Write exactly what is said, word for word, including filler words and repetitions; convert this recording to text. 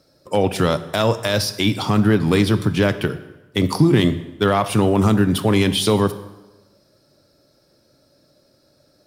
Ultra L S eight hundred laser projector, including their optional one hundred twenty inch silver